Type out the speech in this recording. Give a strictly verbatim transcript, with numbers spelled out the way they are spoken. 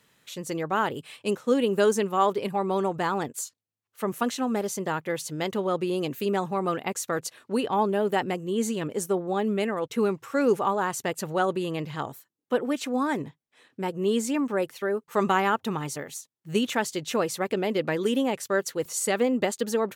in your body, including those involved in hormonal balance. From functional medicine doctors to mental well-being and female hormone experts, we all know that magnesium is the one mineral to improve all aspects of well-being and health. But which one? Magnesium Breakthrough from Bioptimizers, the trusted choice recommended by leading experts with seven best-absorbed